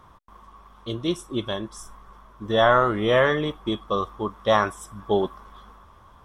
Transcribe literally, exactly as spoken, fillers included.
In these events, there are rarely people who dance both.